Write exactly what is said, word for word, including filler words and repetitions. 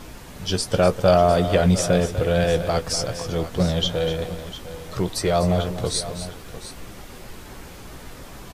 že strata Giannisa je pre Bucks akože úplne, že kruciálna, že proste